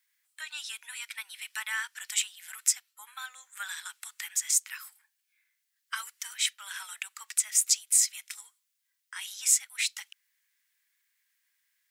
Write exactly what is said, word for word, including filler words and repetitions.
Plně jedno, jak na ní vypadá, protože jí v ruce pomalu vlhla potem ze strachu. Auto šplhalo do kopce vstříc světlu a jí se už tak